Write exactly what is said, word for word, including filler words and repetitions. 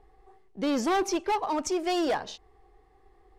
des anticorps anti-V I H.